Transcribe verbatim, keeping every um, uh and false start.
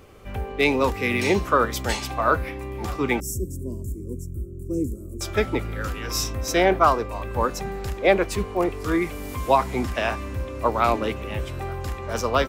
being located in Prairie Springs Park, including six ball fields, playgrounds, picnic areas, sand volleyball courts, and a two point three walking path around Lake Angela. As a life